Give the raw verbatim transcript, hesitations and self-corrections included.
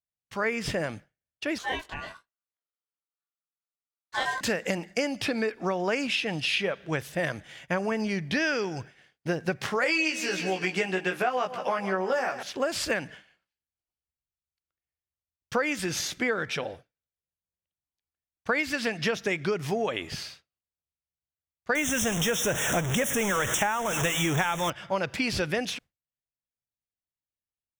Praise him. Jason, to an intimate relationship with him. And when you do, the, the praises will begin to develop on your lips. Listen, praise is spiritual. Praise isn't just a good voice. Praise isn't just a, a gifting or a talent that you have on, on a piece of instrument.